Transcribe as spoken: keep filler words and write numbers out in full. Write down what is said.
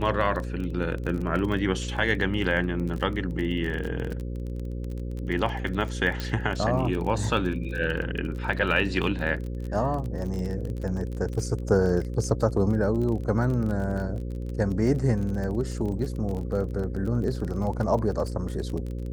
مرة أعرف المعلومة دي، بس حاجة جميلة يعني إن الراجل بي بيضحي بنفسه يعني عشان اه يوصل الحاجة اللي عايز يقولها يعني. اه يعني كانت قصة القصة بتاعته جميلة قوي، وكمان كان بيدهن وشه وجسمه ب- ب- باللون الاسود، لان هو كان ابيض اصلا مش اسود.